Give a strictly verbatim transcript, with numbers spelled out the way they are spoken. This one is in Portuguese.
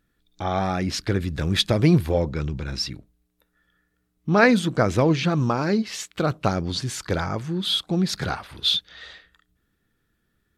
A escravidão estava em voga no Brasil. Mas o casal jamais tratava os escravos como escravos.